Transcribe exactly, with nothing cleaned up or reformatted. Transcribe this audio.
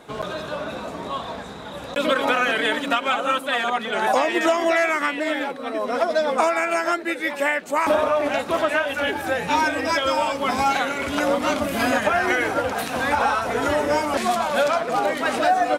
Ona